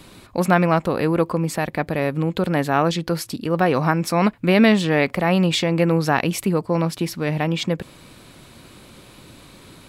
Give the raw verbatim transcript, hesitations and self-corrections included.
Oznámila to eurokomisárka pre vnútorné záležitosti Ylva Johansson. Vieme, že krajiny Schengenu za istých okolností svoje hraničné